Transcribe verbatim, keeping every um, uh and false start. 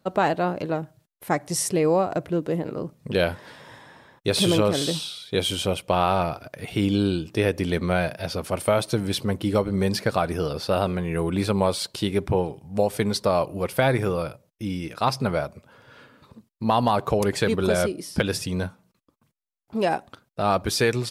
medarbejdere, eller faktisk slaver, er blevet behandlet. Ja, jeg synes, også, jeg synes også bare, hele det her dilemma, altså for det første, hvis man gik op i menneskerettigheder, så havde man jo ligesom også kigget på, hvor findes der uretfærdigheder i resten af verden. Meget, meget kort eksempel er Palæstina. Ja. Der er besættelse